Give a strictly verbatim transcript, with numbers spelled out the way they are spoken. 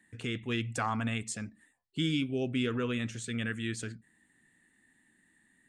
the Cape League dominates, and he will be a really interesting interview. So